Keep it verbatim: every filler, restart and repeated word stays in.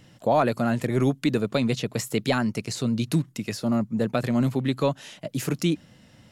scuole, con altri gruppi, dove poi invece queste piante che sono di tutti, che sono del patrimonio pubblico, eh, i frutti